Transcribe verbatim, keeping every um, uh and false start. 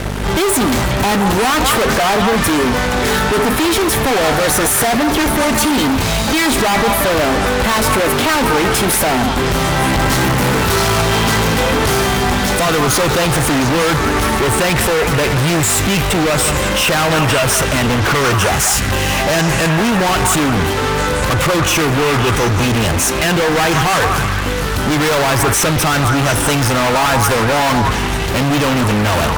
Busy and watch what God will do. With Ephesians four, verses seven through fourteen, here's Robert Furrow, pastor of Calvary, Tucson. Father, we're so thankful for your word. We're thankful that you speak to us, challenge us, and encourage us. And, and we want to approach your word with obedience and a right heart. We realize that sometimes we have things in our lives that are wrong, and we don't even know it.